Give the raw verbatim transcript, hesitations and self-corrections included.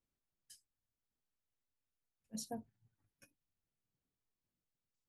Sao?